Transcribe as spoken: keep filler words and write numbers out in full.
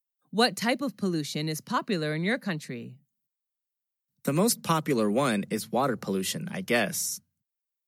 What type of pollution is popular in your country? The most popular one is water pollution, I guess.